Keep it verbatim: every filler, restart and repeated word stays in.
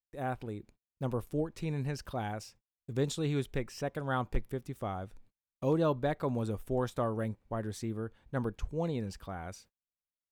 athlete, number fourteen in his class. Eventually, he was picked second round, pick fifty-five. Odell Beckham was a four-star ranked wide receiver, number twenty in his class.